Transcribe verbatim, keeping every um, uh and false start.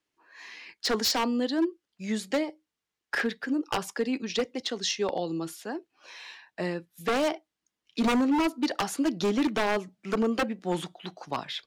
Çalışanların yüzde kırkının asgari ücretle çalışıyor olması e, ve inanılmaz bir aslında gelir dağılımında bir bozukluk var.